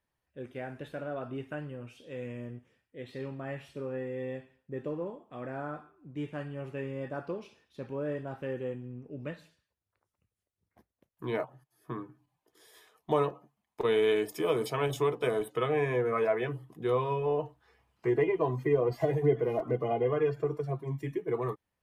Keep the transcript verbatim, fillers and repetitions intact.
El que antes tardaba diez años en eh, ser un maestro de, de todo, ahora diez años de datos se pueden hacer en un mes. Ya. Yeah. Hmm. Bueno, pues tío, deséame suerte, espero que me vaya bien. Yo te diré que confío, ¿sabes? Me, me pegaré varias tortas al principio, pero bueno,